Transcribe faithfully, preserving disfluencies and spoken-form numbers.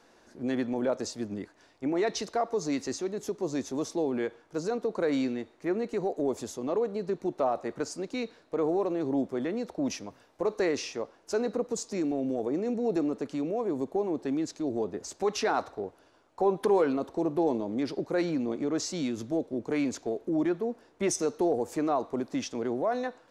не відмовлятись від них. І моя чітка позиція, сьогодні цю позицію висловлює президент України, керівник його офісу, народні депутати, представники переговорної групи, Леонід Кучма, про те, що це неприпустима умова і не будемо на такій умові виконувати Мінські угоди. Спочатку контроль над кордоном між Україною і Росією з боку українського уряду, після того фінал політичного регулювання,